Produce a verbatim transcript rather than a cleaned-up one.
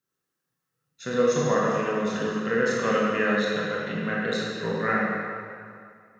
She is also part of University of British Columbia's Conducting Medicine program.